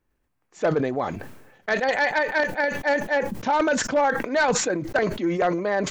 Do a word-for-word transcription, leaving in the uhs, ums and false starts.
seventy-one. And, and, and, and, and, and Thomas Clark Nelson, thank you, young man,